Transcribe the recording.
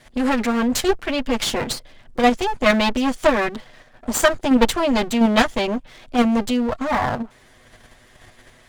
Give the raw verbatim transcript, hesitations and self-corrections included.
You have drawn two pretty pictures, but I think there may be a third, something between the do-nothing and the do-all.